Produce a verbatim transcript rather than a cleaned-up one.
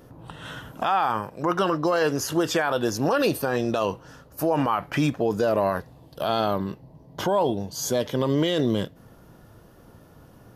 Ah, we're going to go ahead and switch out of this money thing, though, for my people that are um, pro Second Amendment.